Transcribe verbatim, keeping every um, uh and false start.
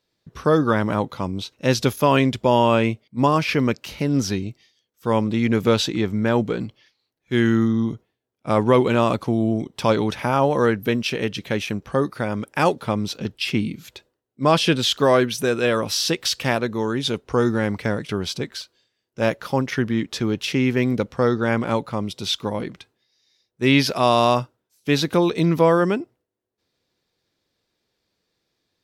program outcomes as defined by Marsha McKenzie from the University of Melbourne, who uh, wrote an article titled How Are Adventure Education Program Outcomes Achieved? Marsha describes that there are six categories of program characteristics that contribute to achieving the program outcomes described. These are physical environment,